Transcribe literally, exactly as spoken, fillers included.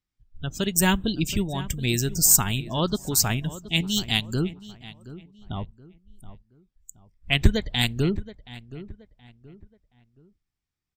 Now for example, if you want to measure the sine or the cosine of any angle, now enter that angle